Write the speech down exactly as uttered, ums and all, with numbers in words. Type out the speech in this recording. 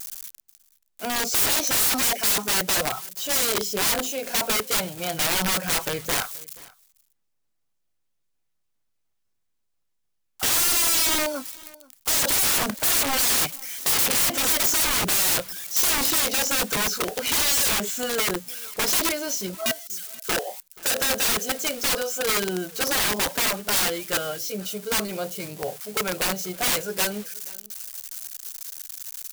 嗯，所以喜欢喝咖啡对吧？去喜欢去咖啡店里面然后喝咖啡这样。啊，我觉得很棒哎！那你可以的确说你的兴趣就是独处，因为我也是，我兴趣是喜欢静坐。对对对，其实静坐就是就是我非常大的一个兴趣，不知道你有没有听过？不过没关系，它也是跟